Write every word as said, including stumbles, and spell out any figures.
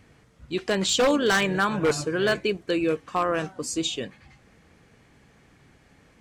You can show line numbers relative to your current position.